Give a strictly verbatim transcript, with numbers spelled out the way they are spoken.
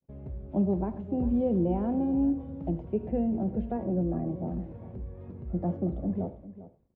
Und so wachsen wir, lernen, entwickeln und gestalten gemeinsam. Und das macht unglaublich.